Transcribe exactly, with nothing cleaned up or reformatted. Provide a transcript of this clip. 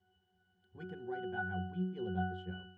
We can write about how we feel about the show.